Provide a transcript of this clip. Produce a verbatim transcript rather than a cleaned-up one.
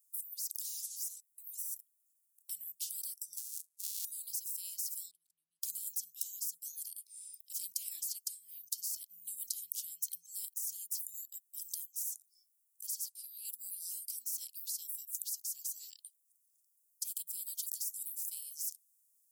first causes of birth. Energetically, the moon is a phase filled with new beginnings and possibility, a fantastic time to set new intentions and plant seeds for abundance. This is a period where you can set yourself up for success ahead. Take advantage of this lunar phase